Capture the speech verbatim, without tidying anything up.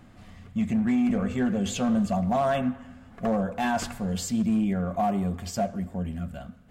You can read or hear those sermons online or ask for a C D or audio cassette recording of them.